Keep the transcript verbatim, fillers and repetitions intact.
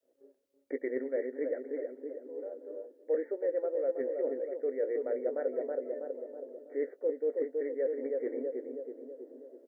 que tener una estrella. Por eso me ha llamado la atención la historia de María María María, que es con dos estrellas Michelin.